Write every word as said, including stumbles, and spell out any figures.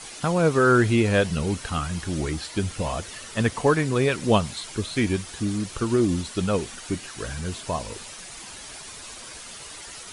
However, he had no time to waste in thought, and accordingly at once proceeded to peruse the note, which ran as follows.